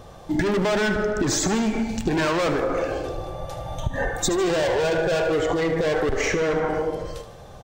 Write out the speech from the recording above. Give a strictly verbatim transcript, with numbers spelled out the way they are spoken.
Peanut butter is sweet, and I love it. So we have red peppers, green peppers, shrimp,